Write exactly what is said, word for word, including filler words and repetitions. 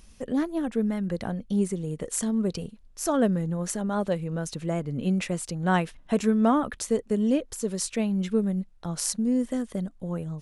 But Lanyard remembered uneasily that somebody, Solomon or some other who must have led an interesting life, had remarked that the lips of a strange woman are smoother than oil.